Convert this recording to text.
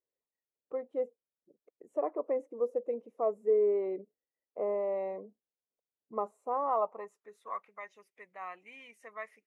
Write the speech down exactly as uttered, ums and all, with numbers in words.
Porque será que eu penso que você tem que fazer é, uma sala para esse pessoal que vai te hospedar ali? Você vai,